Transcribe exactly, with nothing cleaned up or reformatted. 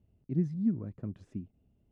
It is you I come to see.